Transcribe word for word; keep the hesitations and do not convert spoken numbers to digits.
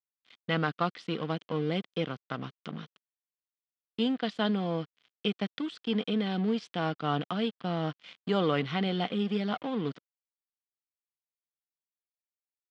Nämä kaksi ovat olleet erottamattomat. Inka sanoo, että tuskin enää muistaakaan aikaa, jolloin hänellä ei vielä ollut